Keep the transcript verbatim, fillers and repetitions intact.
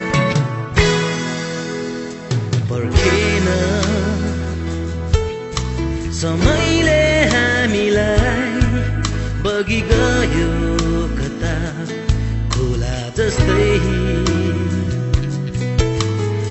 पर्खेन समयले हामीलाई बगी गयो कता खोला जस्तै